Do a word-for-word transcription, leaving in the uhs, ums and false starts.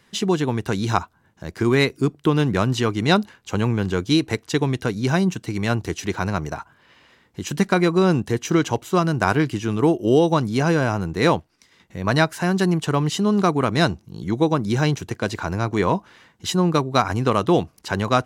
십오 제곱미터 이하, 그 외 읍 또는 면 지역이면 전용 면적이 백 제곱미터 이하인 주택이면 대출이 가능합니다. 주택가격은 대출을 접수하는 날을 기준으로 오억 원 이하여야 하는데요. 만약 사연자님처럼 신혼가구라면 육억 원 이하인 주택까지 가능하고요. 신혼가구가 아니더라도 자녀가